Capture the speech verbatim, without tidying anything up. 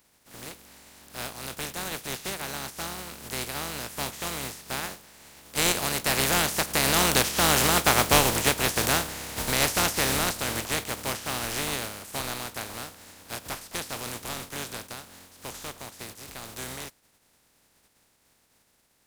Euh, on a pris le temps de réfléchir à l'ensemble des grandes fonctions municipales et on est arrivé à un certain nombre de changements par rapport au budget précédent, mais essentiellement, c'est un budget qui n'a pas changé euh, fondamentalement euh, parce que ça va nous prendre plus de temps. C'est pour ça qu'on s'est dit qu'en deux mille